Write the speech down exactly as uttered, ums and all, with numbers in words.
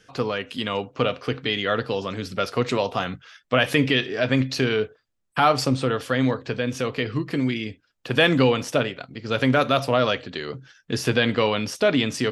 to like, you know, put up clickbaity articles on who's the best coach of all time. But I think it, I think to have some sort of framework to then say, okay, who can we, to then go and study them? Because I think that that's what I like to do, is to then go and study and see,